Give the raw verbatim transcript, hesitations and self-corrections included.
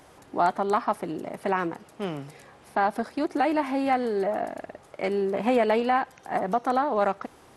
واطلعها في في العمل. مم. ففي خيوط ليلى هي ال ال هي ليلى بطله ورقيه